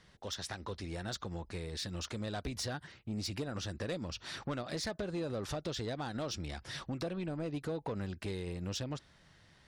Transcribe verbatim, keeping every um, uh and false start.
cosas tan cotidianas como que se nos queme la pizza y ni siquiera nos enteremos. Bueno, esa pérdida de olfato se llama anosmia, un término médico con el que nos hemos